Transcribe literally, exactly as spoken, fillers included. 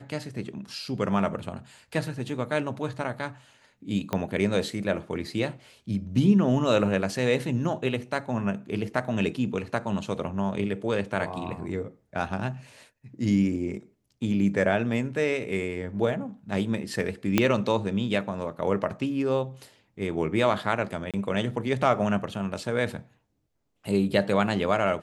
¿qué hace este chico? Súper mala persona. ¿Qué hace este chico acá? Él no puede estar acá. Y como queriendo decirle a los policías, y vino uno de los de la C B F, no, él está con, él está con el equipo, él está con nosotros, no, él le puede estar aquí, les Wow. digo. Ajá. Y, y literalmente, eh, bueno, ahí me- se despidieron todos de mí ya cuando acabó el partido. Eh, volví a bajar al camerín con ellos porque yo estaba con una persona en la C B F. Eh, ya te van a llevar a la